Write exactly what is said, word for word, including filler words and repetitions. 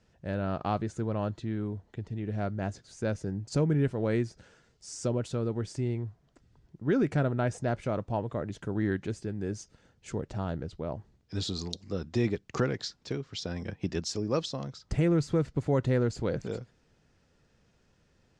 and uh, obviously went on to continue to have massive success in so many different ways, so much so that we're seeing really kind of a nice snapshot of Paul McCartney's career just in this short time as well. And this was the dig at critics, too, for saying uh, he did silly love songs. Taylor Swift before Taylor Swift. Yeah.